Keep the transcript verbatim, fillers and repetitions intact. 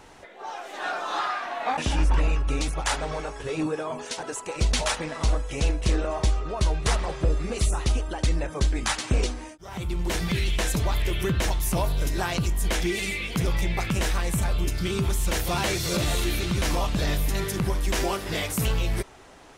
She's playing games, but I don't wanna play with her. I just get it popping, I'm a game killer. One on one, I won't miss. I hit like they never been hit. Riding with me, so after rip pops off, the likely to be. Looking back in hindsight with me, we're survivors. Everything you got left, into what you want next.